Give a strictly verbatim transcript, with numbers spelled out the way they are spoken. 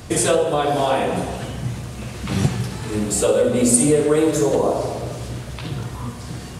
Picks out my mind. In southern B C, it rains a lot.